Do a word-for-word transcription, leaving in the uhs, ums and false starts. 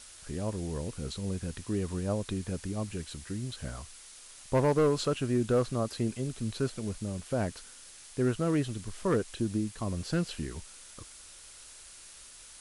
The outer world has only that degree of reality that the objects of dreams have. But although such a view does not seem inconsistent with known facts, there is no reason to prefer it to the common sense view.